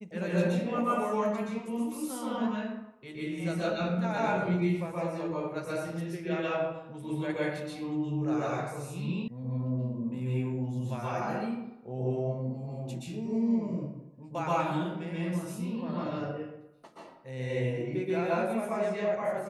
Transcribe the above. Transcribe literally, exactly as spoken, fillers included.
Era tipo uma forma de construção, né? Eles adaptaram em vez de fazer o bagulho pra cima, eles pegavam os lugares que tinham uns buracos assim, um, meio uns vale, ou um, tipo um, um barranco mesmo assim, uma, é, e pegavam e faziam a parte